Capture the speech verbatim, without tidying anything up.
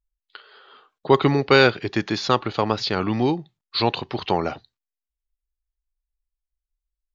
Quoique mon père ait été simple pharmacien à L'Houmeau, j'entre pourtant là.